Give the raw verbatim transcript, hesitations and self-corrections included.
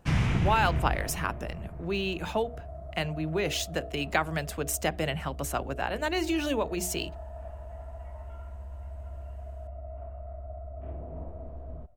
Wildfires happen. We hope and we wish that the governments would step in and help us out with that. And that is usually what we see.